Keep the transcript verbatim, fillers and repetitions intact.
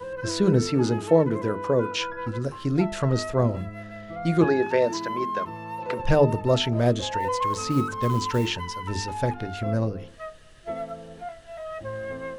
As soon as he was informed of their approach, he, le- he leaped from his throne, eagerly advanced to meet them, and compelled the blushing magistrates to receive the demonstrations of his affected humility.